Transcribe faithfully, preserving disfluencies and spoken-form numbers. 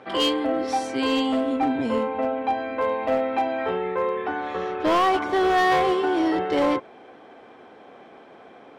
you see me, like the way you did.